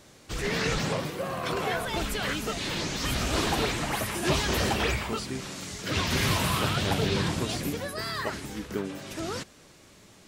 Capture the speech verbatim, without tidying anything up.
Pussy. Fucking pussy. Fuck you doing?